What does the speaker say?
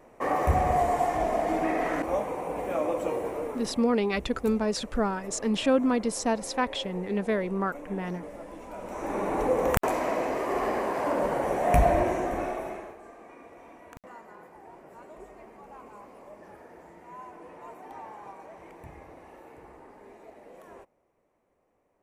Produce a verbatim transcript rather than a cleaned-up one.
This morning I took them by surprise and showed my dissatisfaction in a very marked manner.